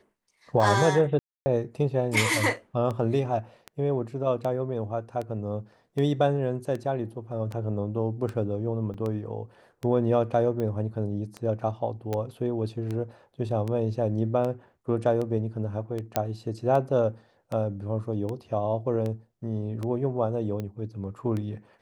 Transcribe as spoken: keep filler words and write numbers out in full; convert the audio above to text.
哇，那真呃，是哎，听起来你很好像很厉害。因为我知道炸油饼的话，它可能因为一般人在家里做饭的话，他可能都不舍得用那么多油。如果你要炸油饼的话，你可能一次要炸好多。所以我其实就想问一下，你一般除了炸油饼，你可能还会炸一些其他的，呃，比方说油条，或者你如果用不完的油，你会怎么处理？